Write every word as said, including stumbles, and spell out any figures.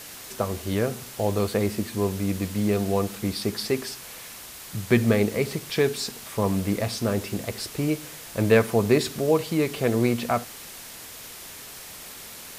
Down here, all those A SICs will be the B M one three six six Bitmain A SIC chips from the S nineteen X P, and therefore this board here can reach up